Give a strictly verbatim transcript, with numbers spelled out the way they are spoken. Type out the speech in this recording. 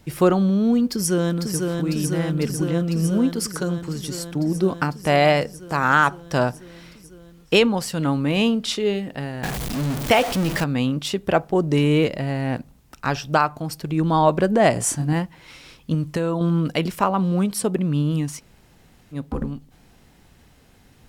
E foram muitos anos, muitos eu fui anos, né, mergulhando anos, em muitos anos, campos anos, de estudo anos, até estar tá apta emocionalmente, é, tecnicamente, para poder é, ajudar a construir uma obra dessa, né? Então, ele fala muito sobre mim, assim, por um,